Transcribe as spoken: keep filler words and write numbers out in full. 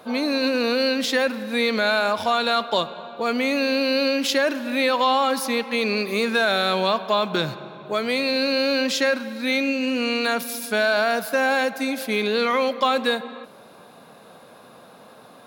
من شر ما خلق ومن شر غاسق إذا وقب ومن شر النفاثات في العقد